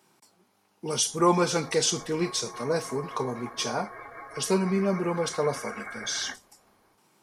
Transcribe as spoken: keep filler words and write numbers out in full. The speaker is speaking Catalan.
Les bromes en què s'utilitza el telèfon com a mitjà es denominen bromes telefòniques.